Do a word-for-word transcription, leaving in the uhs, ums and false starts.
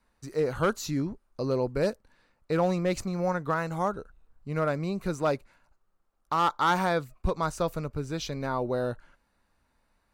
it hurts you a little bit, it only makes me want to grind harder. You know what I mean? Because like I, I have put myself in a position now where